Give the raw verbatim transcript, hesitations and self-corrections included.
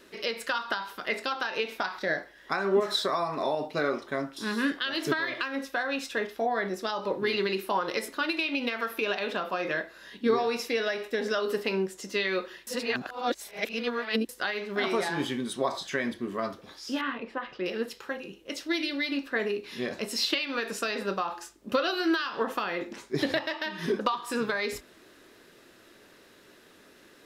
It's got that. It's got that it factor. And it works on all player accounts. Mm-hmm. And it's very and it's very straightforward as well, but really really fun. It's the kind of game you never feel out of either. You yeah. always feel like there's loads of things to do. So, yeah, I really, yeah. you can just watch the trains move around the place. Yeah, exactly, and it's pretty. It's really really pretty. Yeah. It's a shame about the size of the box, but other than that, we're fine. The box is very.